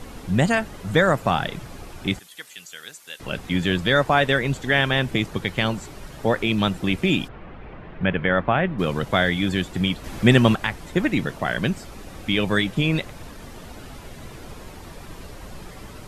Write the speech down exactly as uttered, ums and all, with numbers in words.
Meta Verified, a subscription service that lets users verify their Instagram and Facebook accounts for a monthly fee. Meta Verified will require users to meet minimum activity requirements, be over eighteen,